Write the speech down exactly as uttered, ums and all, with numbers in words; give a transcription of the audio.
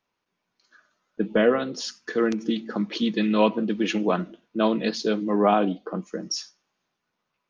The Barons currently compete in Northern Division One, known as the Marali Conference.